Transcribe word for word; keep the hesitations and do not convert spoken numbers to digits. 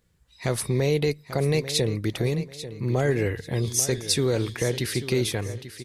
have made a connection between murder and sexual gratification.